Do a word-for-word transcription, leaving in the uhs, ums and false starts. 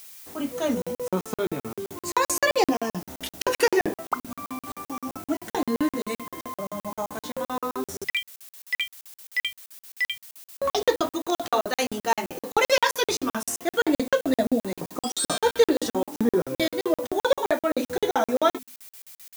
これいっかいめ。サラサラにはなる。サラサラにはならない。ピカピカになる。もう一回塗るんでね、このまま乾かします。はい、トップコートだいにかいめ。これでラストにします。やっぱりね、ちょっとね、もうね、光ってるでしょ。で、でも、ところどころやっぱり光が弱い。